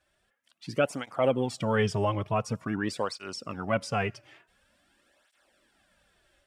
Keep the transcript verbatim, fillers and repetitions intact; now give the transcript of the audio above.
She's got some incredible stories along with lots of free resources on her website.